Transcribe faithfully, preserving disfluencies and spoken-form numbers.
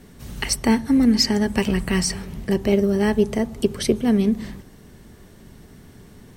Està amenaçada per la caça, la pèrdua d'hàbitat i, possiblement,